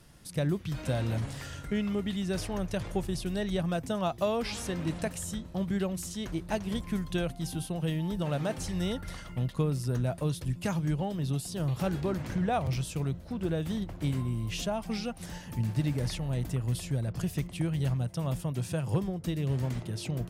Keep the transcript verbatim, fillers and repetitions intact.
jusqu'à l'hôpital. Une mobilisation interprofessionnelle hier matin à Auch, celle des taxis, ambulanciers et agriculteurs qui se sont réunis dans la matinée. En cause la hausse du carburant, mais aussi un ras-le-bol plus large sur le coût de la vie et les charges. Une délégation a été reçue à la préfecture hier matin afin de faire remonter les revendications auprès